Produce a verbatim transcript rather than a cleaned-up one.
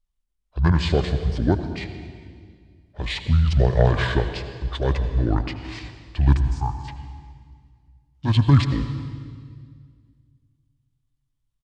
and then it starts looking for weapons. I squeeze my eyes shut and try to ignore it, to live in the first. There's a baseball.